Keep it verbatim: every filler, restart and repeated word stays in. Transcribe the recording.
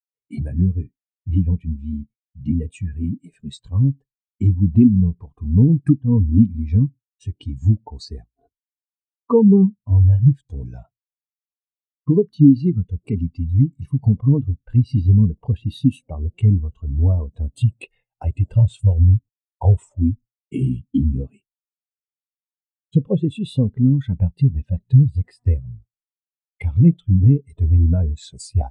et malheureux, vivant une vie dénaturée et frustrante, et vous démenant pour tout le monde tout en négligeant ce qui vous concerne. Comment en arrive-t-on là? Pour optimiser votre qualité de vie, il faut comprendre précisément le processus par lequel votre moi authentique a été transformé, enfoui et ignoré. Ce processus s'enclenche à partir des facteurs externes, car l'être humain est un animal social.